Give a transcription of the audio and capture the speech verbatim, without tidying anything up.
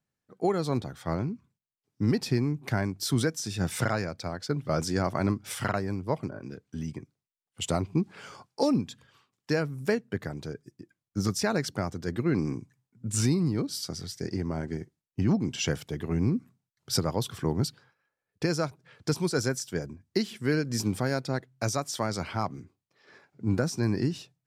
oder Sonntag fallen, mithin kein zusätzlicher freier Tag sind, weil sie ja auf einem freien Wochenende liegen. Verstanden? Und der weltbekannte Sozialexperte der Grünen, Zenius, das ist der ehemalige Jugendchef der Grünen, bis er da rausgeflogen ist, der sagt, das muss ersetzt werden. Ich will diesen Feiertag ersatzweise haben. Und das nenne ich